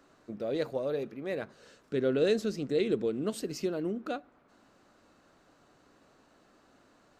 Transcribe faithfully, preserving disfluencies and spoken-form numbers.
todavía jugadores de primera. Pero lo de Enzo es increíble porque no se lesiona nunca.